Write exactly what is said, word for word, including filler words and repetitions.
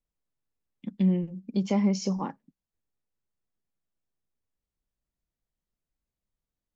嗯，以前很喜欢。